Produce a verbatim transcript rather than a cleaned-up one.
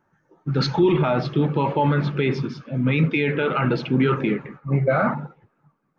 The school has two performance spaces, a main theatre and a studio theatre.